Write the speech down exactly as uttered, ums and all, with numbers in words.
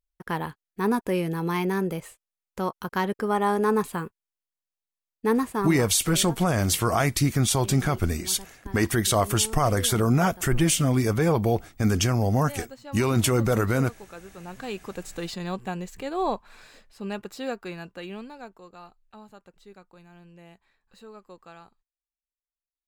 だからナナという名前なんです。と明るく笑うナナさん。ナナさんは We have special plans forアイティー consulting companies. Matrix offers products that are not traditionally available in the general market. You'll enjoy better benefits. ずっと仲いい子たちと一緒におったんですけど、そのやっぱ中学になったらいろんな学校が合わさった中学校になるんで、小学校から